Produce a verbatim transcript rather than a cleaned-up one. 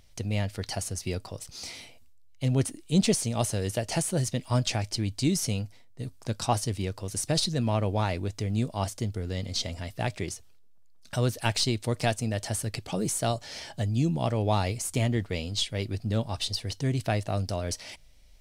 demand for Tesla's vehicles. And what's interesting also is that Tesla has been on track to reducing the, the cost of vehicles, especially the Model Y, with their new Austin, Berlin, and Shanghai factories. I was actually forecasting that Tesla could probably sell a new Model Y standard range, right, with no options for thirty-five thousand dollars.